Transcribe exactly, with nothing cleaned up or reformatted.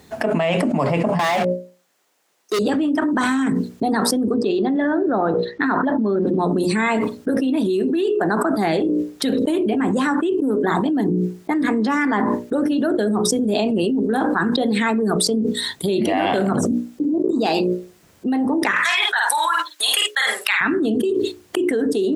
Cấp mấy, cấp một hay cấp hai? Chị giáo viên cấp ba nên học sinh của chị nó lớn rồi, nó học lớp mười, mười một, mười hai, đôi khi nó hiểu biết và nó có thể trực tiếp để mà giao tiếp ngược lại với mình. Nên thành ra là đôi khi đối tượng học sinh thì em nghĩ một lớp khoảng trên hai mươi học sinh thì cái đối tượng học sinh như vậy mình cũng cảm thấy rất là vui, những cái tình cảm, những cái cái cử chỉ